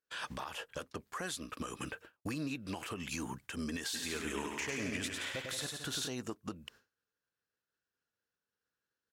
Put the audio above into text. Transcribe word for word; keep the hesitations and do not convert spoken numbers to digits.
But at the present moment, we need not allude to ministerial changes, except to say that the